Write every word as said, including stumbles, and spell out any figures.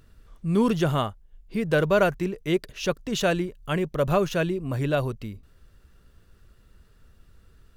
नूरजहाँ ही दरबारातील एक शक्तिशाली आणि प्रभावशाली महिला होती.